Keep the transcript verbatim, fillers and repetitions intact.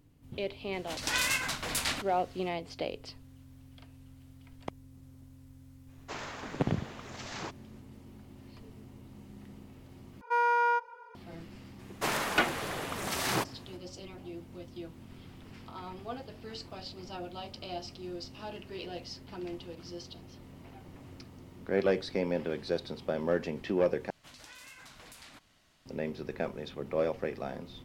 it handled throughout the United States. To do this interview with you. Um, one of the first questions I would like to ask you is, how did Great Lakes come into existence? Great Lakes came into existence by merging two other companies. The names of the companies were Doyle Freight Lines